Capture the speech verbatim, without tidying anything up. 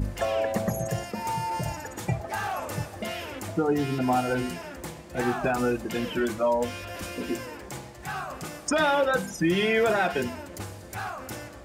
Still using the monitor. I just downloaded DaVinci Resolve. So let's see what happens.